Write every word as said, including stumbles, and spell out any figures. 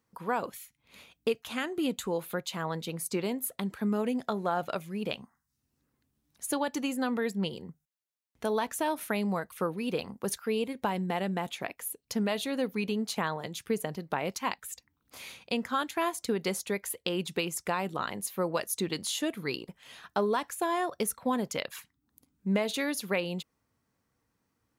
growth. It can be a tool for challenging students and promoting a love of reading. So what do these numbers mean? The Lexile framework for reading was created by Metametrics to measure the reading challenge presented by a text. In contrast to a district's age-based guidelines for what students should read, a Lexile is quantitative. Measures range